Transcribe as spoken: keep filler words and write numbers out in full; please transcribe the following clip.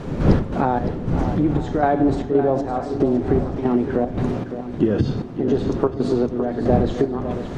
Uh, you've described Mister Daybell's house as being in Fremont County, correct? Yes. And just for purposes of the record, that is Fremont.